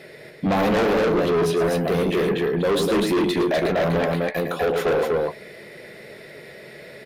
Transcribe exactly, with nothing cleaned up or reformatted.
Minor villages are in danger, mostly due to economic and cultural